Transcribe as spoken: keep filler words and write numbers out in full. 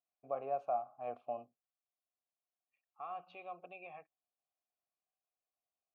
बढ़िया सा हेडफ़ोन। हाँ, अच्छी कंपनी के हेड